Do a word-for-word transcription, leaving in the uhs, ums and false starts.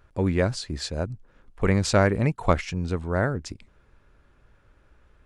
"Oh yes," he said, putting aside any questions of rarity.